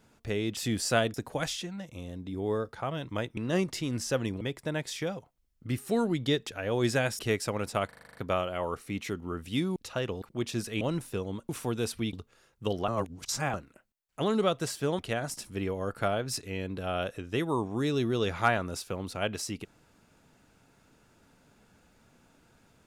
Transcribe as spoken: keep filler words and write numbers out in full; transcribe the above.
page to cite the question, and your comment might be nineteen seventy-one. Make the next show. Before we get, I always ask Kicks, I want to talk about our featured review title, which is a one film for this week, The Loud Sound. I learned about this film, Cast Video Archives, and uh, they were really, really high on this film, so I had to seek it.